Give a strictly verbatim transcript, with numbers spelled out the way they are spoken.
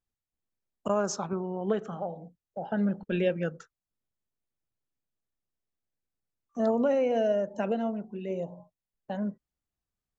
اه يا صاحبي والله طهقان طهقان من الكلية بجد. آه والله. آه، تعبان أوي من الكلية. فاهم.